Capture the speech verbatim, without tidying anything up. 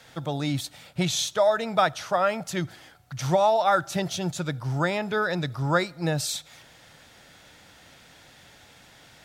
beliefs. He's starting by trying to draw our attention to the grandeur and the greatness